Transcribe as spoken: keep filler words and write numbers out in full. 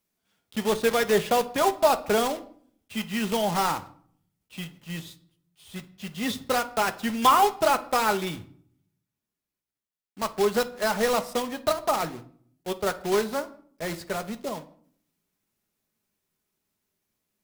que você vai deixar o teu patrão te desonrar, te, te, te, te destratar, te maltratar ali. Uma coisa é a relação de trabalho, outra coisa é a escravidão.